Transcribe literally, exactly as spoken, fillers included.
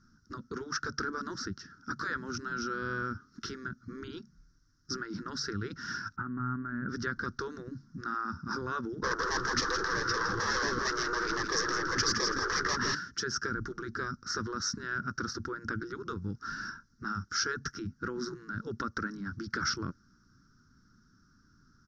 No, rúška treba nosiť. Ako je možné, že kým my sme ich nosili a máme vďaka tomu na hlavu Česká republika sa vlastne, a teraz to poviem tak ľudovo, na všetky rozumné opatrenia vykašľa.